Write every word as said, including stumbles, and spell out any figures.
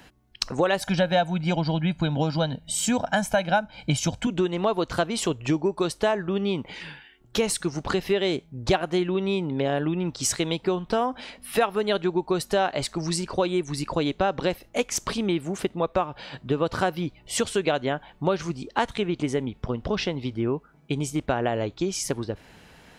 Voilà ce que j'avais à vous dire aujourd'hui. Vous pouvez me rejoindre sur Instagram et surtout donnez-moi votre avis sur Diogo Costa, Lunin. Qu'est-ce que vous préférez? Garder Lunin, mais un Lunin qui serait mécontent? Faire venir Diogo Costa? Est-ce que vous y croyez? Vous y croyez pas? Bref, exprimez-vous, faites-moi part de votre avis sur ce gardien. Moi, je vous dis à très vite les amis pour une prochaine vidéo. Et n'hésitez pas à la liker si ça vous a plu.